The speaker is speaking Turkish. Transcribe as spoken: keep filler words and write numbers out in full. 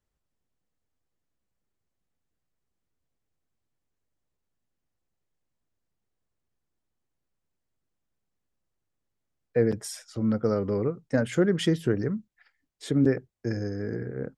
Evet, sonuna kadar doğru. Yani şöyle bir şey söyleyeyim. Şimdi